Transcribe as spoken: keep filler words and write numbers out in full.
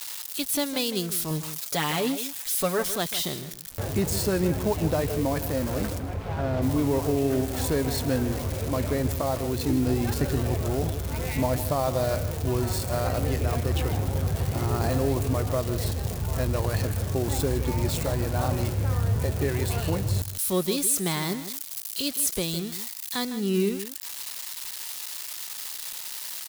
It's a meaningful day for reflection. It's an important day for my family. Um, we were all servicemen. My grandfather was in the Second World War. My father was uh, a Vietnam veteran, uh, and all of my brothers and I have all served in the Australian Army at various points. For this man, it's been a new